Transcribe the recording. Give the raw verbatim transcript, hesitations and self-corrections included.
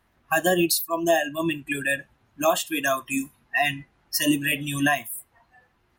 Other hits from the album included "Lost Without You" and "Celebrate New Life".